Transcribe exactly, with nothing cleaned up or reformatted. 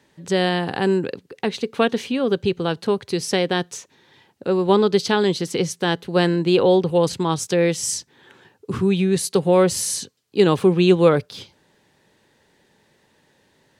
The, and actually quite a few of the people I've talked to say that uh, one of the challenges is that when the old horse masters who use the horse, you know, for real work,